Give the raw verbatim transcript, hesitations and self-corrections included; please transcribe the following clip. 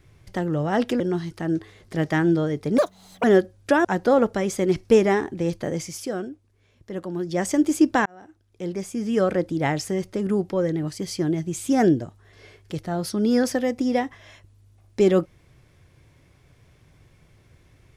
global que nos están tratando de tener. Bueno, Trump a todos los países en espera de esta decisión, pero como ya se anticipaba, él decidió retirarse de este grupo de negociaciones diciendo que Estados Unidos se retira, pero